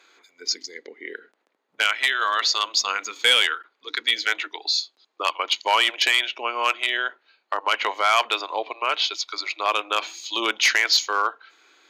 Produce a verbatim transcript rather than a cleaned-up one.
in this example here. Now here are some signs of failure. Look at these ventricles. Not much volume change going on here. Our mitral valve doesn't open much. That's because there's not enough fluid transfer